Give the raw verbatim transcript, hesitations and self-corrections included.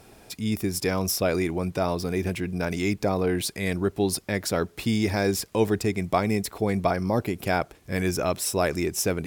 E T H is down slightly at one thousand eight hundred ninety-eight dollars, and Ripple's X R P has overtaken Binance Coin by market cap and is up slightly at seventy.